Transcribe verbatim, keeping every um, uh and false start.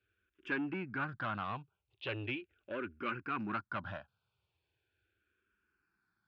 چنڈی گڑھ کا نام چنڈی اور گڑھ کا مرکب ہے۔